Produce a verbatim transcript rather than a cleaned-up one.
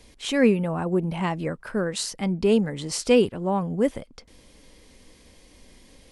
Sure you know I wouldn't have your curse and Damer's estate along with it.